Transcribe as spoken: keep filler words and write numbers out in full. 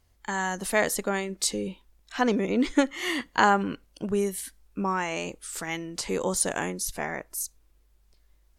uh, the ferrets are going to honeymoon um, with my friend who also owns ferrets.